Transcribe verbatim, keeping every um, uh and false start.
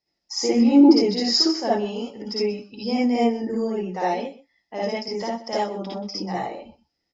C'est l'une des deux sous-familles de Hyenelloidae avec les Apterodontinae.